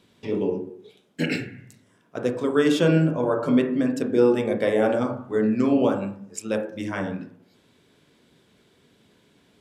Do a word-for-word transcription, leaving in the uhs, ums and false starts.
alone. A declaration of our commitment to building a Guyana where no one is left behind.